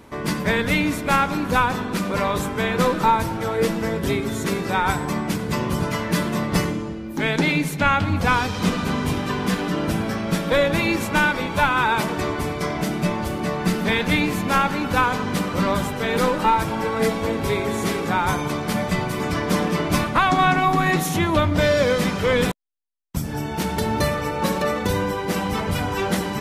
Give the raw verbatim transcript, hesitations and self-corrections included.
Feliz Navidad, próspero año y felicidad. Feliz Navidad, feliz Navidad, feliz Navidad, próspero año y felicidad. I wanna wish you a Merry Christmas.